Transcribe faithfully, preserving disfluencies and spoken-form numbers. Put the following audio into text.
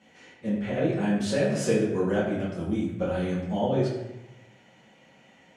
And Patty, I'm sad to say that we're wrapping up the week, but I am always